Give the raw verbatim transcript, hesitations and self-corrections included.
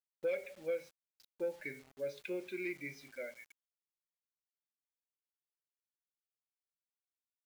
what was spoken was totally disregarded.